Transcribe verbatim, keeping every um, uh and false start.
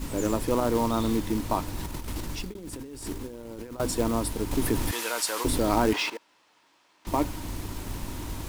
care la fel are un anumit impact. Și bineînțeles, relația noastră cu Federația Rusă are și impact.